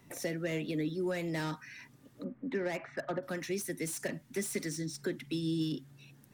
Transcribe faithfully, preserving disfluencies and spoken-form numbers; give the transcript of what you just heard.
said, where, you know, U N uh, direct other countries that this this citizens could be